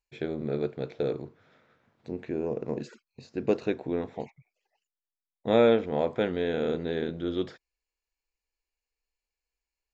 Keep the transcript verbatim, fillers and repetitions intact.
chez vous, mais votre matelas à vous. Donc, euh, non, ils- c'était pas très cool, hein, franchement. Ouais, je me rappelle, mais euh, les deux autres.